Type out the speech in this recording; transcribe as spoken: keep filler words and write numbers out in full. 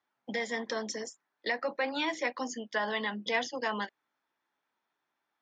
Desde entonces, la compañía se ha concentrado en ampliar su gama de